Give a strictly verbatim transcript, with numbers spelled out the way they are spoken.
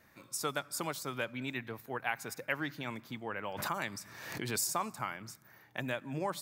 So, that, so much so that we needed to afford access to every key on the keyboard at all times. It was just sometimes, and that more